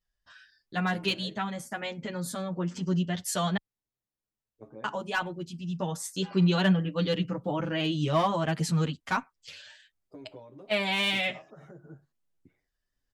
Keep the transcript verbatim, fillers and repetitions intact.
La Ok, margherita, onestamente, non sono quel tipo di persona. ok. Odiavo quei tipi di posti e quindi ora non li voglio riproporre io, ora che sono ricca. Concordo, ci sta. E